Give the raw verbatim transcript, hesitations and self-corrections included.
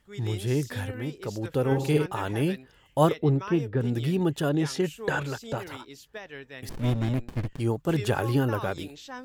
मुझे घर में कबूतरों के आने और उनके गंदगी मचाने से डर लगता था, इसलिए मैंने खिड़कियों पर जालियाँ लगा दीं।